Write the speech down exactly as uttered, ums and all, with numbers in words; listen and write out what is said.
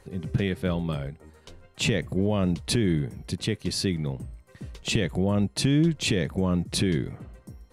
into P F L mode. Check one, two to check your signal. Check one, two, check one, two.